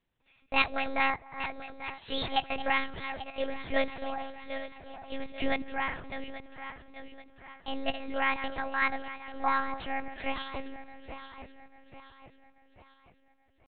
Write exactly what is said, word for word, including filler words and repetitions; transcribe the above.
That when the sea hit the ground, it was good for it. It was good for us. And it is running a lot of long-term Christian